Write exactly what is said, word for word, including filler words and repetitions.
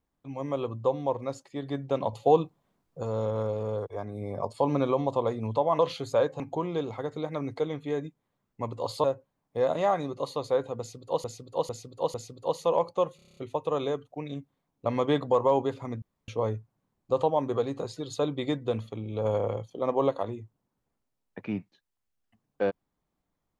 المهمة اللي بتدمر ناس كتير جدا، أطفال. آه يعني أطفال من اللي هم طالعين. وطبعا مقدرش ساعتها كل الحاجات اللي احنا بنتكلم فيها دي ما بتأثر. هي يعني بتأثر ساعتها، بس بتأثر بس بتأثر بس بتأثر بس بتأثر أكتر في الفترة اللي هي بتكون إيه، لما بيكبر بقى وبيفهم الدنيا شوية. ده طبعا بيبقى ليه تأثير سلبي جدا في ال- في اللي أنا بقول لك عليه. اكيد.